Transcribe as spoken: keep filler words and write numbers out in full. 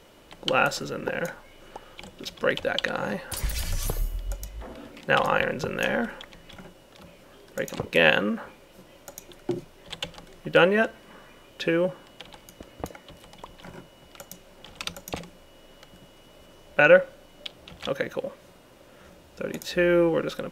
Glass is in there. Just break that guy. Now iron's in there. Break him again. You done yet? Two. Better? Okay, cool. thirty-two, we're just gonna